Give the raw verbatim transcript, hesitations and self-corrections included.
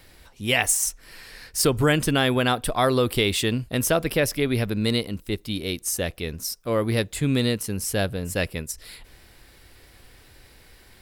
Yes. So Brent and I went out to our location, and south of Cascade, we have a minute and fifty-eight seconds, or we have two minutes and seven seconds.